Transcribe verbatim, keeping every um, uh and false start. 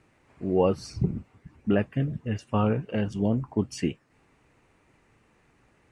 was blackened as far as one could see.